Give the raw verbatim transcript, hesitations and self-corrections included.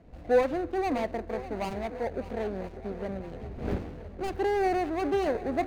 Кожен кілометр просування по українській землі. Накрили, розводив,